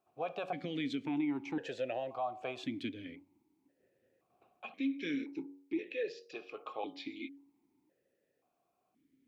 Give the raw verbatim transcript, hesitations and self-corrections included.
What difficulties, if any, are churches in Hong Kong facing today? I think the, the biggest difficulty